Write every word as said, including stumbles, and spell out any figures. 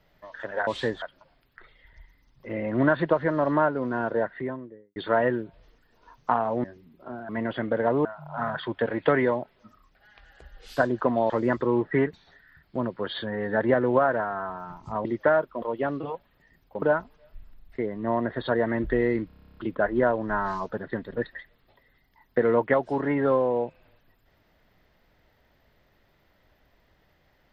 general. En una situación normal, una reacción de Israel a, un, a menos envergadura a su territorio, tal y como solían producir, bueno, pues eh, daría lugar a, a militar, desarrollando compra que no necesariamente implicaría una operación terrestre. Pero lo que ha ocurrido